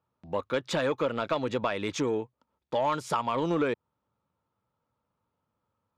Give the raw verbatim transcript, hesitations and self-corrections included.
बकतशायो करनाका म्हजे बायलेच्यो. तोंड सांबाळून उलय.